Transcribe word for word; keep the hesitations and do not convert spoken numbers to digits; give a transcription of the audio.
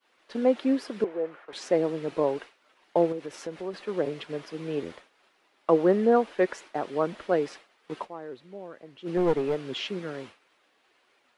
To make use of the wind for sailing a boat, only the simplest arrangements are needed. A windmill fixed at one place requires more ingenuity in machinery.